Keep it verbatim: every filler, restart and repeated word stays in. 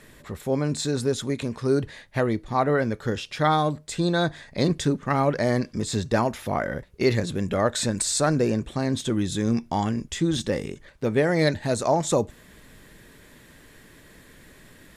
Performances this week include Harry Potter and the Cursed Child, Tina, Ain't Too Proud, and Missus Doubtfire. It has been dark since Sunday and plans to resume on Tuesday. The Variant has also